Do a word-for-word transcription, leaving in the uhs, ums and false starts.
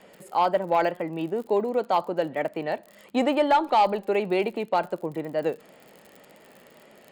ஆதரவாளர்கள் மீது கொடூர தாக்குதல் நடத்தினர். இதையெல்லாம் காவல்துறை வேடிக்கை பார்த்துக் கொண்டிருந்தது.